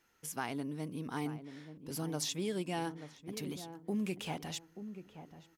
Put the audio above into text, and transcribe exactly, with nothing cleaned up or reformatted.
Bisweilen, wenn ihm ein besonders schwieriger, natürlich umgekehrter